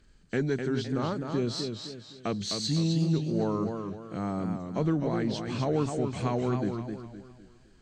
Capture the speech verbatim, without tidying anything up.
And that and there's, that there's not, not this, this obscene, obscene or um, um, otherwise, otherwise powerful, powerful power that, that